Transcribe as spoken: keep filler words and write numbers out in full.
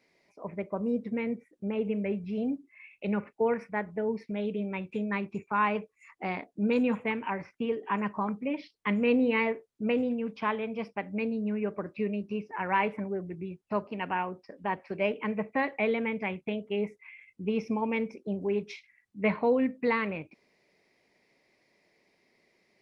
of the commitments made in Beijing, and of course that those made in nineteen ninety-five, uh, many of them are still unaccomplished, and many are, many new challenges, but many new opportunities arise, and we will be talking about that today. And the third element, I think, is this moment in which the whole planet